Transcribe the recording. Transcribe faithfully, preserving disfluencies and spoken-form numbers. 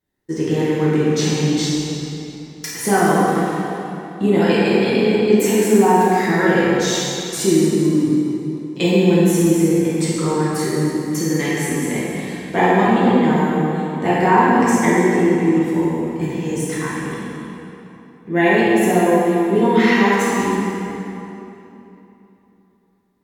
again were being changed. So, you know, it, it, it, it takes a lot of courage to end one season and to go on to the, to the next season. But I want you to know that God makes everything beautiful in His timing, right? So we don't have to be